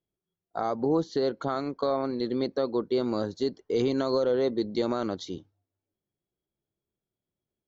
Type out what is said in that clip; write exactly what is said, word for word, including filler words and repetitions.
ଆବୁ ଶେର ଖାଁଙ୍କ ନିର୍ମିତ ଗୋଟିଏ ମସଜିଦ ଏହି ନଗରରେ ବିଦ୍ୟମାନ ଅଛି ।